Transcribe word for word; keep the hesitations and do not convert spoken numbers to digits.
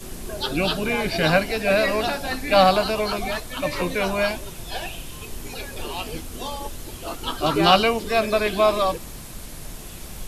जो पूरी शहर के जो है रोड, क्या हालत है रोडों की, सब टूटे हुए हैं। अब नाले के अंदर एक बार